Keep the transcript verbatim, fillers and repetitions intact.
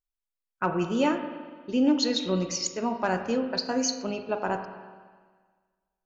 Avui dia, Linux és l'únic sistema operatiu que està disponible per a tot.